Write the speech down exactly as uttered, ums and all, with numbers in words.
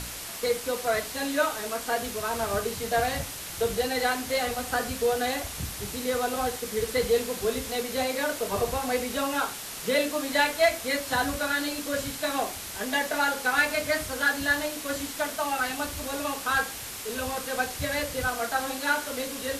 Stage के ऊपर action लियो। अहमद सादी पुराना रॉडी शीटर है, सब जने जानते हैं अहमद सादी कौन है, इसीलिए बोलो इसको फिर से जेल को पुलिस नहीं भिजाएगा तो भगवान मैं भिजाऊंगा। जेल को भिजा के केस चालू कराने की कोशिश करो, अंडर ट्रायल करा के केस सजा दिलाने की कोशिश करता हूँ। अहमद को बोल रहा हूँ खास इन लोगों से बच के रहे, तेरा मर्डर होगा तो मैं तुझे